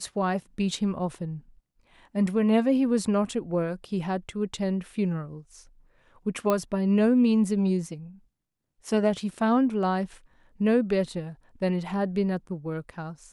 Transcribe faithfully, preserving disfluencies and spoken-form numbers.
His wife beat him often, and whenever he was not at work he had to attend funerals, which was by no means amusing, so that he found life no better than it had been at the workhouse.